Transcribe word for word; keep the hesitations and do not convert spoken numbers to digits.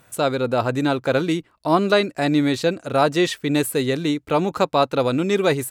ಸಾವಿರದ ಹದಿನಾಲ್ಕರಲ್ಲಿ, online animation Rajesh ಫಿನೆಸ್ಸೆಯಲ್ಲಿ ಪ್ರಮುಖ ಪಾತ್ರವನ್ನು ನಿರ್ವಹಿಸಿದ.